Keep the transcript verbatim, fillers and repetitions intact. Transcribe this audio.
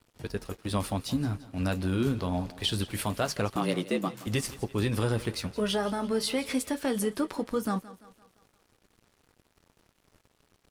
peut-être plus enfantine, on a d'eux dans quelque chose de plus fantasque, alors qu'en réalité, ben, l'idée c'est de proposer une vraie réflexion. Au Jardin Bossuet, Christophe Alzetto propose un